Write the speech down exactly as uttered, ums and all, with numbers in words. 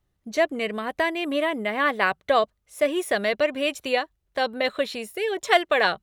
जब निर्माता ने मेरा नया लैपटॉप सही समय पर भेज दिया तब मैं खुशी से उछल पड़ा।